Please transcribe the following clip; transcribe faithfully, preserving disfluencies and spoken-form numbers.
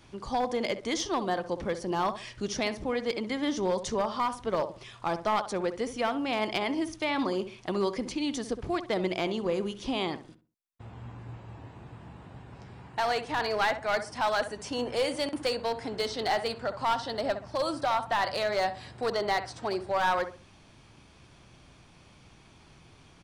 and called in additional medical personnel who transported the individual to a hospital. Our thoughts are with this young man and his family, and we will continue to support them in any way we can. L A County lifeguards tell us the teen is in stable condition. As a precaution, they have closed off that area for the next twenty-four hours.